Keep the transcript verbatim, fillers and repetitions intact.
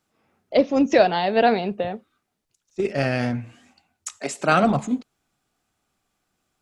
E funziona, è veramente. Sì, è, è strano, ma funziona.